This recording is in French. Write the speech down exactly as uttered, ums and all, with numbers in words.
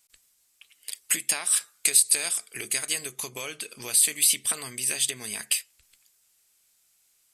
Plus tard, Custer, le gardien de Kobold, voit celui-ci prendre un visage démoniaque.